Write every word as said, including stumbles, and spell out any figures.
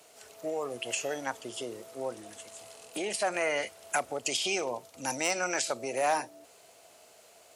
όλο το σώει ναυτική, όλη η ναυτική. Ήρθανε από τυχείο να μένουν στον Πειραιά.